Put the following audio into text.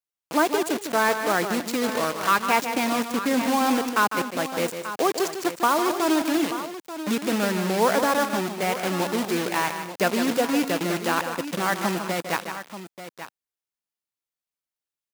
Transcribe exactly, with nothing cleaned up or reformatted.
Like and subscribe to our YouTube or podcast channels to hear more on the topics like this, or just to follow us on our journey. You can learn more about our homestead and what we do at w w w dot the kennard homestead dot com.